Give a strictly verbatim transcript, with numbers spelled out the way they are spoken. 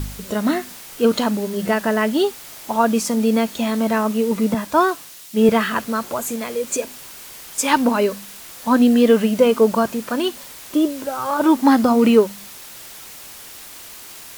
भित्रमा एउटा भूमिकाका लागि अडिसन दिन क्यामेरा अघि उभिँदा त मेरा हातमा पसिनाले च्याप च्याप भयो अनि मेरो हृदयको गति पनि तीव्र रूपमा दौडियो।